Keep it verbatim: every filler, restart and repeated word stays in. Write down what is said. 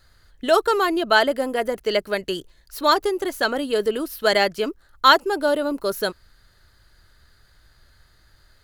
లోకమాన్య బాలగంగాధర్ తిలక్ వంటి స్వాతంత్ర్య సమరయోధులు స్వరాజ్యం, ఆత్మగౌరవం కోసం